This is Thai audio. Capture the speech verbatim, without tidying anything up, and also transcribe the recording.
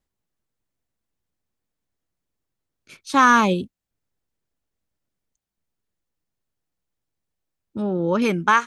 ใช่โหเห็นปะ